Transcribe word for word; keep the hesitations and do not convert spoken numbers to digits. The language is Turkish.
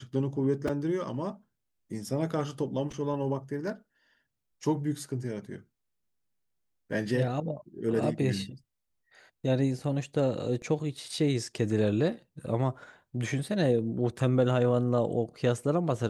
bağışıklığını kuvvetlendiriyor ama insana karşı toplanmış olan o bakteriler çok büyük sıkıntı yaratıyor. Ya Bence ama öyle değil abi yani. yani sonuçta e, çok iç içeyiz kedilerle ama düşünsene bu tembel hayvanla o kıyaslanamaz